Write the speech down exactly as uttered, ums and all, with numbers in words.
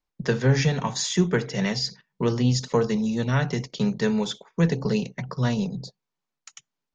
The version of Super Tennis released for the United Kingdom was critically acclaimed.